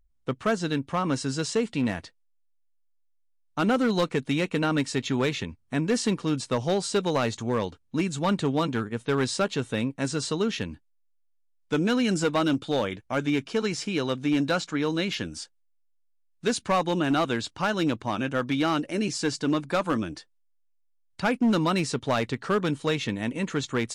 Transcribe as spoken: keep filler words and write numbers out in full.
The president promises a safety net. Another look at the economic situation, and this includes the whole civilized world, leads one to wonder if there is such a thing as a solution. The millions of unemployed are the Achilles heel of the industrial nations. This problem and others piling upon it are beyond any system of government. Tighten the money supply to curb inflation and interest rates